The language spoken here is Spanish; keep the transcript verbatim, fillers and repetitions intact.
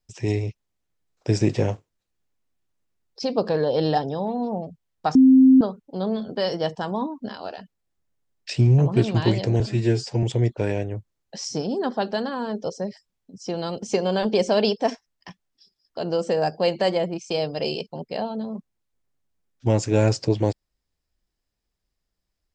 desde, desde ya. Sí, porque el, el año pasado, no, no, de- ya estamos ahora, Sí, estamos en pues un poquito mayo. más y ya estamos a mitad de año. Sí, no falta nada. Entonces, si uno, si uno no empieza ahorita, cuando se da cuenta ya es diciembre y es como que, oh no. Más gastos, más...